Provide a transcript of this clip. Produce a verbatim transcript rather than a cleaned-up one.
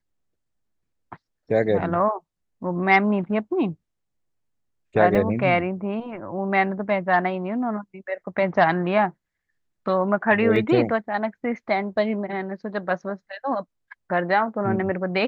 क्या कह रही? हेलो। वो मैम नहीं थी अपनी। क्या अरे कह वो रही कह थी? रही थी, वो मैंने तो पहचाना ही नहीं, उन्होंने भी मेरे को पहचान लिया। तो मैं खड़ी वही हुई तो। थी तो अचानक से स्टैंड पर ही मैंने सोचा बस बस ले दो, अब घर जाऊं, तो उन्होंने हम्म, मेरे को